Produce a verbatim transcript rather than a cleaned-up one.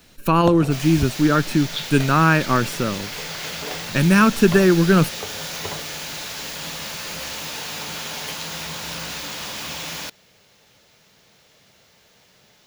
followers of Jesus, we are to deny ourselves. And now today we're going to